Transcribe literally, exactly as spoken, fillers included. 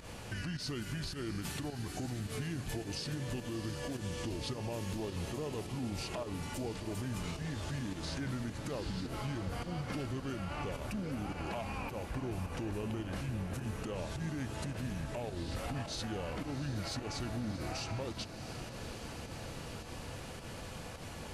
Visa y Visa Electron con un diez por ciento de descuento llamando a Entrada Plus al cuatro mil diez diez en el estadio y en puntos de venta. Tour Hasta Pronto La Ley invita. DirecTV auspicia. Provincia Seguros. Match